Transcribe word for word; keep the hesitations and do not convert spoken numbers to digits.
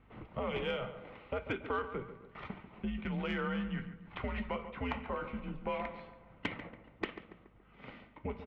Oh yeah, that's it, perfect. Then you can layer in your twenty, twenty cartridges box. What's